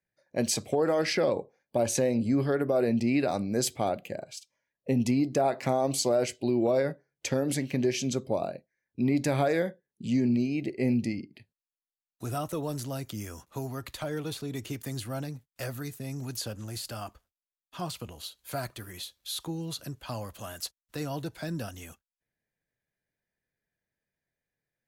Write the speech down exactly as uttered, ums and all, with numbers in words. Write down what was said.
And support our show by saying you heard about Indeed on this podcast. Indeed.com slash Blue Wire. Terms and conditions apply. Need to hire? You need Indeed. Without the ones like you, who work tirelessly to keep things running, everything would suddenly stop. Hospitals, factories, schools, and power plants, they all depend on you.